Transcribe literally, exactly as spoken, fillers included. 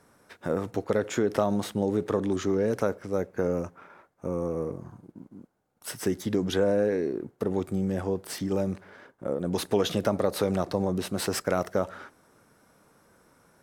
pokračuje tam, smlouvy prodlužuje, tak, tak se cítí dobře. Prvotním jeho cílem, nebo společně tam pracujeme na tom, aby jsme se zkrátka